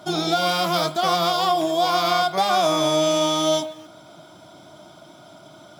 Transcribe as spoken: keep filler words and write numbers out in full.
الله توابا